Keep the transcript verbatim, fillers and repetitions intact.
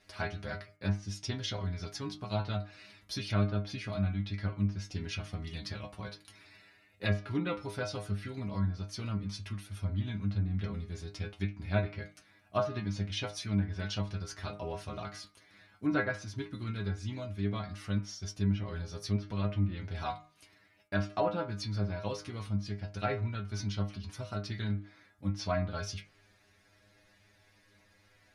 Heidelberg. Er ist systemischer Organisationsberater, Psychiater, Psychoanalytiker und systemischer Familientherapeut. Er ist Gründerprofessor für Führung und Organisation am Institut für Familienunternehmen der Universität Witten-Herdecke. Außerdem ist er geschäftsführender Gesellschafter des Karl-Auer-Verlags. Unser Gast ist Mitbegründer der Simon Weber and Friends Systemische Organisationsberatung GmbH. Er ist Autor bzw. Herausgeber von ca. dreihundert wissenschaftlichen Fachartikeln und zweiunddreißig